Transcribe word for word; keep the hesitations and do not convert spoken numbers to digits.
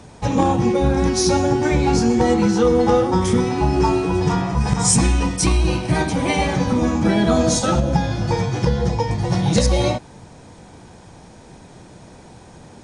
The morning bird, summer breeze, and Betty's old oak tree. Sweet tea, country ham, cornbread on the stove. You just can't